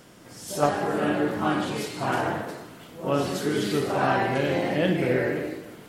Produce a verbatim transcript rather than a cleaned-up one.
suffered under Pontius Pilate, was crucified and buried,